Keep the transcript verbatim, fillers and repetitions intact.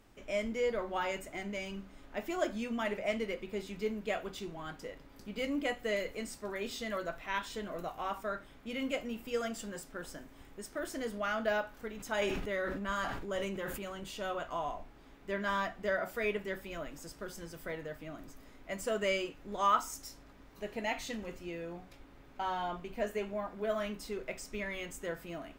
ended or why it's ending. I feel like you might have ended it because you didn't get what you wanted. You didn't get the inspiration or the passion or the offer. You didn't get any feelings from this person. This person is wound up pretty tight. They're not letting their feelings show at all. They're not, they're afraid of their feelings. This person is afraid of their feelings. And so they lost the connection with you um, because they weren't willing to experience their feelings.